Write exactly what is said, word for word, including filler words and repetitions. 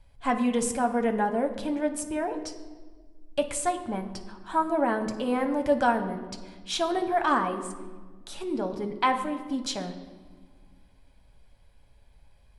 Have you discovered another kindred spirit? Excitement hung around Anne like a garment, shone in her eyes, kindled in every feature.